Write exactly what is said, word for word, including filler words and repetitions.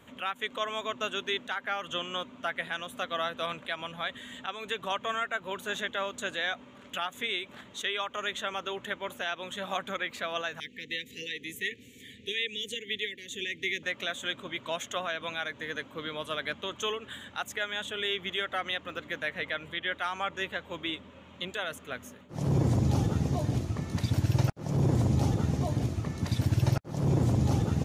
Traffic কর্মকর্তা যদি টাকার জন্য তাকে হেনস্থা করা হয় তখন কেমন হয়। এবং যে ঘটনাটা ঘটছে সেটা হচ্ছে যে ট্রাফিক সেই অটোরিকশার মধ্যে উঠে পড়ছে এবং সে অটোরিকশাওয়ালায় ধাক্কা দিয়ে ফেলাই দিছে। তো এই মজার ভিডিওটা আসলে একদিকে দেখলে আসলে খুবই কষ্ট হয় এবং আরেকদিকে দেখে খুবই মজা লাগে। তো চলুন আজকে আমি আসলে এই ভিডিওটা আমি আপনাদেরকে দেখাই, কারণ ভিডিওটা আমার দেখে খুবই ইন্টারেস্ট লাগছে।